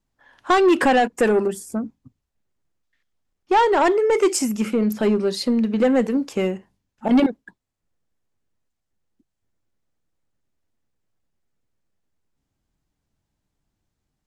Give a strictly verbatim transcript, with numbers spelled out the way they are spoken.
Hangi karakter olursun? Yani anime de çizgi film sayılır. Şimdi bilemedim ki. Anim